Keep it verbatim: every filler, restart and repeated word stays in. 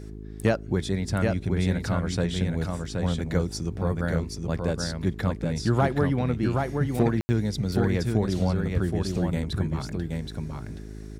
Yep. Which anytime yep. you can Which be in a conversation in a with conversation one of the goats of the program, of the like program, that's good company. Like that's You're right where company. you want to be. You're right where you want to be. forty-two against Missouri at forty-one in the previous three games combined. Three games combined.